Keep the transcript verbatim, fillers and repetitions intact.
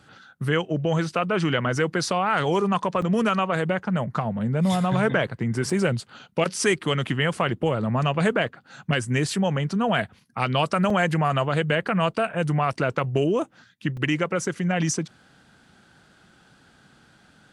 ver o bom resultado da Júlia. Mas aí o pessoal, ah, ouro na Copa do Mundo é a nova Rebeca? Não, calma, ainda não é a nova Rebeca, tem dezesseis anos. Pode ser que o ano que vem eu fale, pô, ela é uma nova Rebeca. Mas neste momento não é. A nota não é de uma nova Rebeca, a nota é de uma atleta boa que briga para ser finalista de...